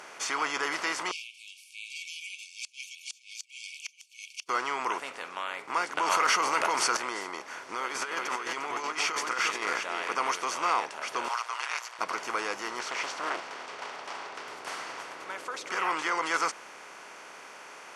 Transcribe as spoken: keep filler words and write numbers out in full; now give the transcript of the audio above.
Сила ядовитой змеи. Они умрут. Майк был хорошо знаком со змеями, но из-за этого ему было еще страшнее, потому что знал, что может умереть, а противоядия не существует. Первым делом я застал